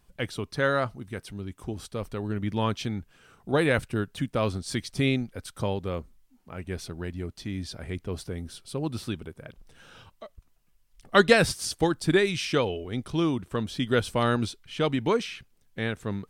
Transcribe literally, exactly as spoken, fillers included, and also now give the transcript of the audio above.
Exoterra. We've got some really cool stuff that we're going to be launching right after two thousand sixteen. That's called, uh, I guess, a radio tease. I hate those things, so we'll just leave it at that. Our guests for today's show include from Seagrass Farms, Shelby Bush, and from